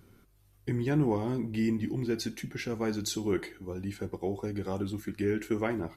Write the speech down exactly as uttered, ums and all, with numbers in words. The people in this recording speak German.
Im Januar gehen die Umsätze typischerweise zurück, weil die Verbraucher gerade so viel Geld für Weihnachten